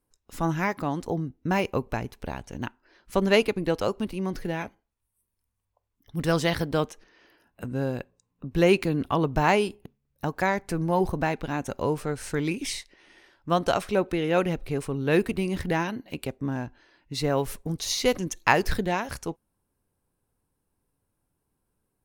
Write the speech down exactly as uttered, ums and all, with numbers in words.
van haar kant om mij ook bij te praten. Nou, van de week heb ik dat ook met iemand gedaan. Ik moet wel zeggen dat we bleken allebei elkaar te mogen bijpraten over verlies. Want de afgelopen periode heb ik heel veel leuke dingen gedaan. Ik heb mezelf ontzettend uitgedaagd op